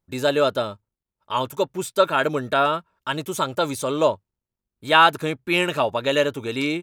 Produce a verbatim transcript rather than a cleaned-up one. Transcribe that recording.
पांच फावटी जाल्यो आतां. हांव तुका पुस्तक हाड म्हणटां आनी तूं सांगता विसल्लों. याद खंय पेंड खावपा गेल्या रे तुगेली?